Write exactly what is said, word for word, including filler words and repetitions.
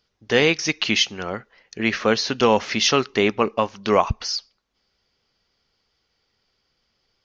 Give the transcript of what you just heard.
The executioner refers to the official table of drops.